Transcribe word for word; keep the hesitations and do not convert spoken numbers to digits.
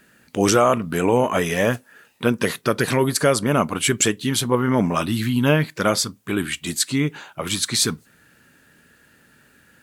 pořád bylo a je ten te- ta technologická změna, protože předtím se bavíme o mladých vínech, která se pily vždycky a vždycky se